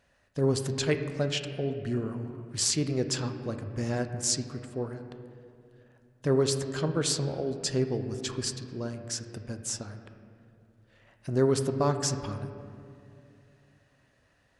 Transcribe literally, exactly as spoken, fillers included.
There was the tight-clenched old bureau, receding atop like a bad and secret forehead. There was the cumbersome old table with twisted legs at the bedside. And there was the box upon it.